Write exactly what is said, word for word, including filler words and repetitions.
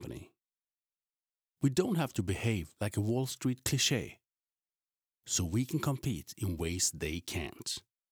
company. We don't have to behave like a Wall Street cliché, so we can compete in ways they can't.